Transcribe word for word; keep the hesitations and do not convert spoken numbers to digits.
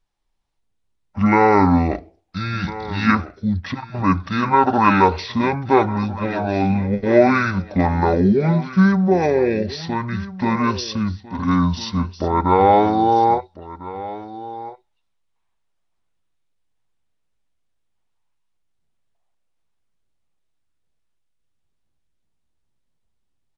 Claro, y, y escúchame, ¿tiene relación también con Old Boy, con la última, o son historias se- eh, separadas?